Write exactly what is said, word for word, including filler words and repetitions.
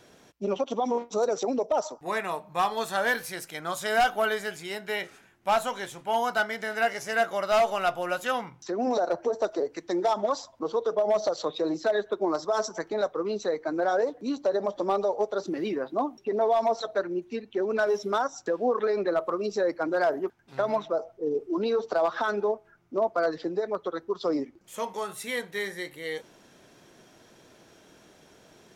y nosotros vamos a dar el segundo paso. Bueno, vamos a ver si es que no se da, cuál es el siguiente paso, que supongo también tendrá que ser acordado con la población. Según la respuesta que, que tengamos, nosotros vamos a socializar esto con las bases aquí en la provincia de Candarave y estaremos tomando otras medidas, ¿no? Que no vamos a permitir que una vez más se burlen de la provincia de Candarave. Estamos eh, unidos trabajando, ¿no?, para defender nuestro recurso hídrico. ¿Son conscientes de que